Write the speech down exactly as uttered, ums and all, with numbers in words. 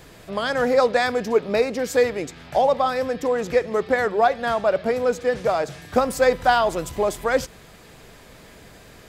Minor hail damage with major savings. All of our inventory is getting repaired right now by the Painless Dent guys. Come save thousands plus fresh